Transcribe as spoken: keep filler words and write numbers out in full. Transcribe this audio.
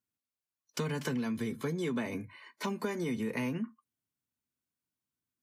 Tôi đã từng làm việc với nhiều bạn thông qua nhiều dự án.